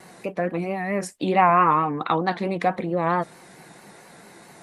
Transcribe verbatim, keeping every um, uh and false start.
que tal vez ir a, a una clínica privada